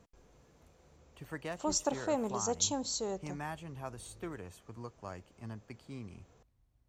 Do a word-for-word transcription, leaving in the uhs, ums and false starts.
Foster Family, зачем все это?